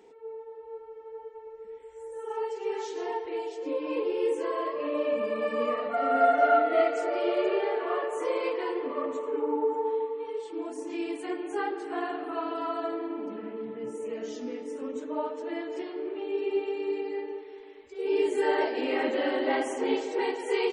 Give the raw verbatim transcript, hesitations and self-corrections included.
Lässt nicht mit sich